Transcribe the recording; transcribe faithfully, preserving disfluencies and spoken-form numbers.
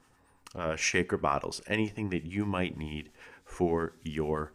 uh, shaker bottles, anything that you might need for your